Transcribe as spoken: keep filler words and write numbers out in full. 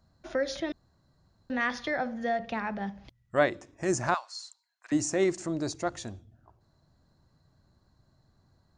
refers to the master of the Kaaba. Right, his house that he saved from destruction.